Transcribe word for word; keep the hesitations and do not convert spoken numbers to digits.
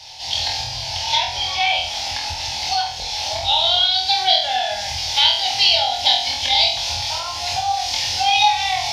Captain Jake, what? On the river. How's it feel, Captain Jake?